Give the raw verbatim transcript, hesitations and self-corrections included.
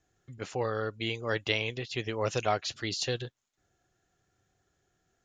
before being ordained to the Orthodox priesthood.